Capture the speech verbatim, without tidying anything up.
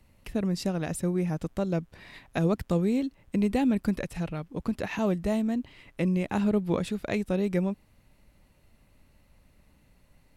أكثر من شغلة أسويها تتطلب وقت طويل إني دائما كنت أتهرب، وكنت أحاول دائما إني أهرب وأشوف أي طريقة ممكن